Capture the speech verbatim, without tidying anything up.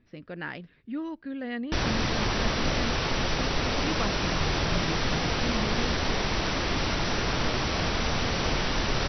Siinko näin? Joo, kyllä, ja niin.